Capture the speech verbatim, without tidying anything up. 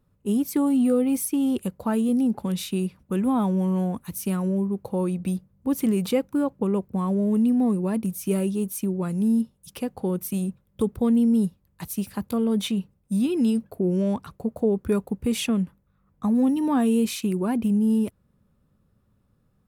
èyí tí ó yọrí sí ẹ̀kọ́ ayé ní nǹkan ṣe pẹ̀lú àwòrán àti àwọn orúkọ ibi. Bó tilẹ̀ jẹ́ pé ọ̀pọ̀lọpọ̀ àwọn onímọ̀ ìwádìí ti ayé ti wà ní ìkẹ́kọ̀ọ́ ti toponymy àti cartology, yìí ní kò wọn àkókò preoccupation. Àwọn onímọ̀ ayé ṣe ìwádìí ní